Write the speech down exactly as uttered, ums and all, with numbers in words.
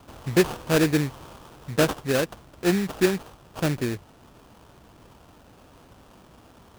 bis heute dem Gastwirt im Triumphantempel.